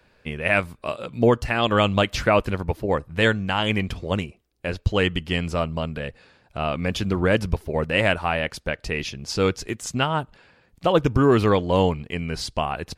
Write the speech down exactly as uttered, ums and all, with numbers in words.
They have uh, more talent around Mike Trout than ever before. They're nine and twenty as play begins on Monday. Uh, mentioned the Reds before; they had high expectations. So it's it's not not like the Brewers are alone in this spot. It's